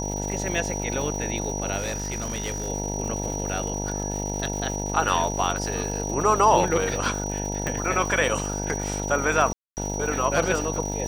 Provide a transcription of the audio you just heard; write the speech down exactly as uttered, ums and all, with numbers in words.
Es que se me hace que luego te digo para ver si no me llevo un ojo morado. Ah, no, parce. Uno no, pero... Uno no creo. Tal vez ambos. Pero no, parce, uno confía.